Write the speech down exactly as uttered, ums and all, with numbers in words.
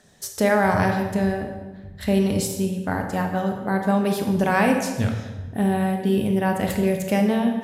Terra eigenlijk degene is die, waar, het, ja, wel, waar het wel een beetje om draait. Ja. Uh, die je inderdaad echt leert kennen.